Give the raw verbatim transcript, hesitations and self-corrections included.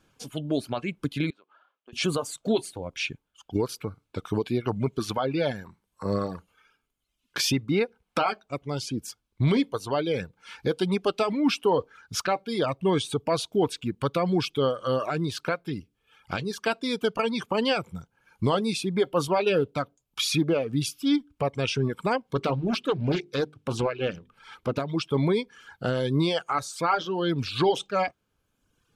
футбол смотреть по телевизору. Это что за скотство вообще? Скотство? Так вот, я говорю, мы позволяем э, к себе так относиться. Мы позволяем. Это не потому, что скоты относятся по-скотски, потому что э, они скоты. Они скоты, это про них понятно. Но они себе позволяют так себя вести по отношению к нам, потому что мы это позволяем. Потому что мы э, не осаживаем жестко